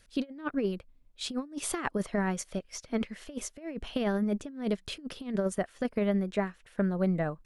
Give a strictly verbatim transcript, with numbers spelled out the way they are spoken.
She did not read. She only sat with her eyes fixed, and her face very pale in the dim light of two candles that flickered in the draught from the window.